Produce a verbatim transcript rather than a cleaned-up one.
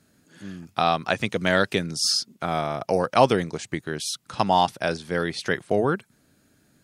Mm. Um, I think Americans uh, or other English speakers come off as very straightforward.